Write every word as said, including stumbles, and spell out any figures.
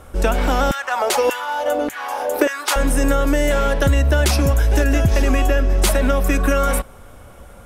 The hard I'ma go. Vengeance in my heart and it a show. Tell the enemy them send off your cross.